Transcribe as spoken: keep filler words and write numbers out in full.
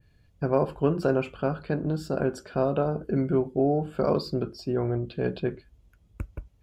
Er war aufgrund seiner Sprachkenntnisse als Kader im Büro für Außenbeziehungen tätig.